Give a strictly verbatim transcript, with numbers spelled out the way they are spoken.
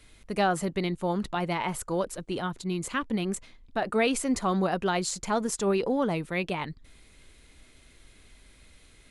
The girls had been informed by their escorts of the afternoon's happenings, but Grace and Tom were obliged to tell the story all over again.